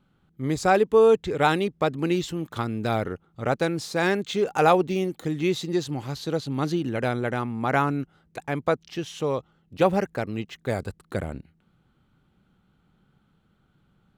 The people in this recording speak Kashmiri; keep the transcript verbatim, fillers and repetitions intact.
مثال پٲٹھۍ، رانی پدمنی سُنٛد خانٛدار، رتن سین چھِ علاؤالدین خلجی سٕنٛدِس محاصرس منٛزٕے لڑان لڑان مران تہٕ اَمہِ پتہٕ چھِ سۄ جوہر کرنٕچ قیادت کران۔